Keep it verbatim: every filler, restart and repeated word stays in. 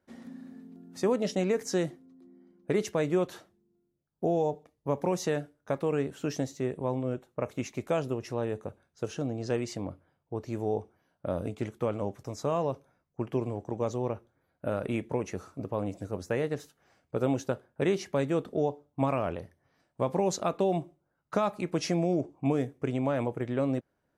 В сегодняшней лекции речь пойдет о вопросе, который в сущности волнует практически каждого человека, совершенно независимо от его интеллектуального потенциала, культурного кругозора и прочих дополнительных обстоятельств, потому что речь пойдет о морали. Вопрос о том, как и почему мы принимаем определенные